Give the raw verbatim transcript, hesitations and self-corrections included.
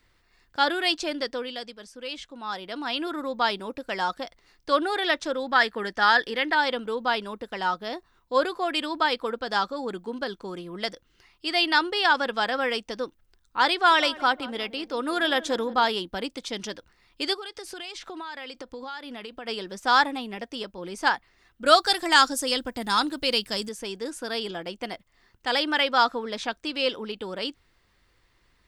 கரூரைச் சேர்ந்த தொழிலதிபர் சுரேஷ்குமாரிடம் ஐநூறு ரூபாய் நோட்டுகளாக தொன்னூறு லட்சம் ரூபாய் கொடுத்தால் இரண்டாயிரம் ரூபாய் நோட்டுகளாக ஒரு கோடி ரூபாய் கொடுப்பதாக ஒரு கும்பல் கூறியுள்ளது. இதை நம்பி அவர் வரவழைத்ததும் அறிவாளை காட்டி மிரட்டி தொன்னூறு லட்சம் ரூபாயை பறித்துச் சென்றதும். இதுகுறித்து சுரேஷ்குமார் அளித்த புகாரின் அடிப்படையில் விசாரணை நடத்திய போலீசார் புரோக்கர்களாக செயல்பட்ட நான்கு பேரை கைது செய்து சிறையில் அடைத்தனர். தலைமறைவாக உள்ள சக்திவேல் உள்ளிட்டோரை